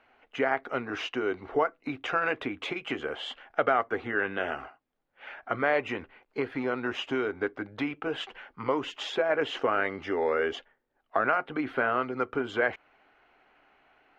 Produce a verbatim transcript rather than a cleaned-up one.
Jack understood what eternity teaches us about the here and now. Imagine if he understood that the deepest, most satisfying joys are not to be found in the possession